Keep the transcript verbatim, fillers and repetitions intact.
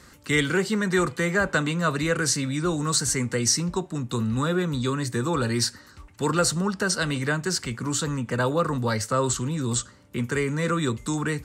que el régimen de Ortega también habría recibido unos sesenta y cinco punto nueve millones de dólares por las multas a migrantes que cruzan Nicaragua rumbo a Estados Unidos entre enero y octubre